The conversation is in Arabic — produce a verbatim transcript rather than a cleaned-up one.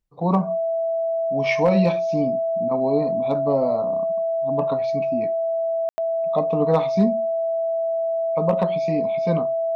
كورة، وشوية حسين. لو إيه بحب بحب أركب حسين كتير. ركبت قبل كده حسين. بحب أركب حسين حسينة.